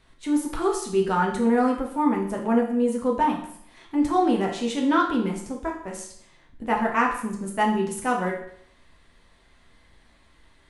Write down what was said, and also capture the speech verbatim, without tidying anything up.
She was supposed to be gone to an early performance at one of the musical banks, and told me that she should not be missed till breakfast, but that her absence must then be discovered.